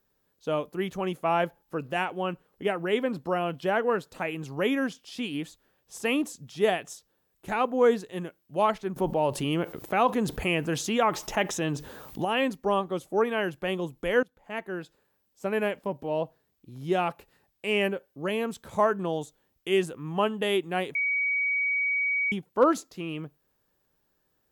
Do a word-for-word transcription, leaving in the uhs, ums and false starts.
So three twenty-five for that one. We got Ravens, Browns, Jaguars, Titans, Raiders, Chiefs, Saints, Jets, Cowboys and Washington football team, Falcons, Panthers, Seahawks, Texans, Lions, Broncos, 49ers, Bengals, Bears, Packers, Sunday Night Football, yuck, and Rams, Cardinals is Monday night. The first team